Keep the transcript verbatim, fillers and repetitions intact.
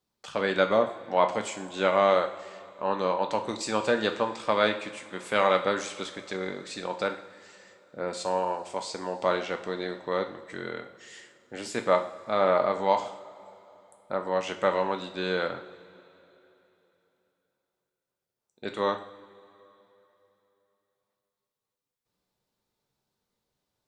Travailler là-bas. Bon, après, tu me diras, euh, en, en tant qu'occidental, il y a plein de travail que tu peux faire là-bas juste parce que tu es occidental, euh, sans forcément parler japonais ou quoi. Donc, euh, je sais pas. À, à voir. À voir, j'ai pas vraiment d'idée. euh. Et toi?